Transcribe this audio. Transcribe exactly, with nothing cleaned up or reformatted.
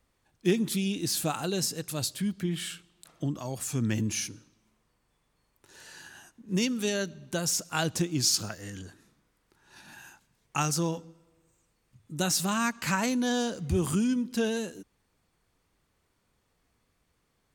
Irgendwie ist für alles etwas typisch und auch für Menschen. Nehmen wir das alte Israel. Also, das war keine berühmte